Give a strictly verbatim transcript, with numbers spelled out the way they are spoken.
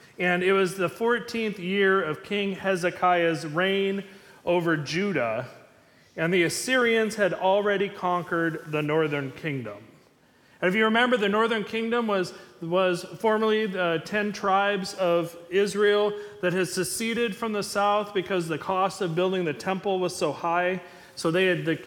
And it was the fourteenth year of King Hezekiah's reign over Judah, and the Assyrians had already conquered the northern kingdom. And if you remember, the northern kingdom was, was formerly the ten tribes of Israel that had seceded from the south because the cost of building the temple was so high. So they had, the